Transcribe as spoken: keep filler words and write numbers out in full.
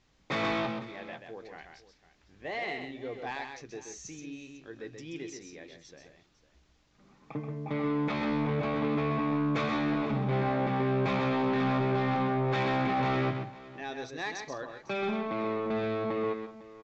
You add that four times. Then you go back to the C, or the D to C, I should say. Now this next part,